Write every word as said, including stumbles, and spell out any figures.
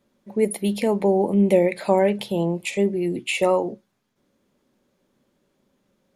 With Vico Bull on their Karl King tribute show.